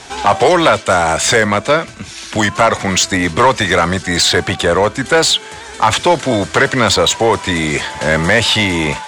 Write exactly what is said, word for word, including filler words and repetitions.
Από όλα τα θέματα που υπάρχουν στην πρώτη γραμμή της επικαιρότητας, αυτό που πρέπει να σας πω ότι ε, με έχει